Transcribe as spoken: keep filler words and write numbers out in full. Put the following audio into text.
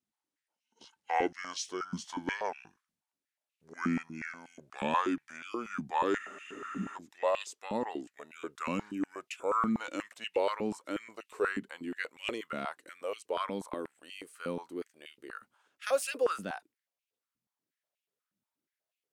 obvious things to them. When you buy beer, you buy glass bottles. When you're done, you return the empty bottles and the crate, and you get money back, and those bottles are refilled with new beer. How simple is that?